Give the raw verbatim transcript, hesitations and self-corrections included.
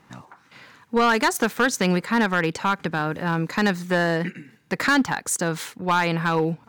No. Well, I guess the first thing we kind of already talked about, um, kind of the the context of why and how